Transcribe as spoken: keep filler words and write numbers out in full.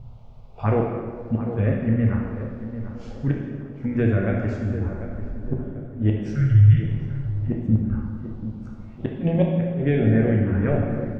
바로 목회입니다. 우리 중재자가 되십니다. 예수님이 있습니다. 예수님의 은혜로 인하여